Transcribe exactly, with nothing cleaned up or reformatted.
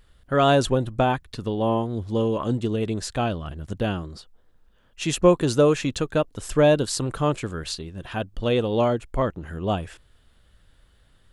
Her eyes went back to the long, low, undulating skyline of the downs. She spoke as though she took up the thread of some controversy that had played a large part in her life.